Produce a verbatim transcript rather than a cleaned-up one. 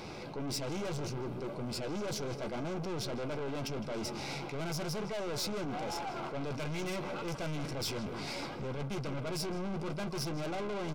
comisarías o subcomisarías o destacamentos a lo largo y ancho del país, que van a ser cerca de doscientas cuando termine esta administración. Eh, repito, me parece muy importante señalarlo.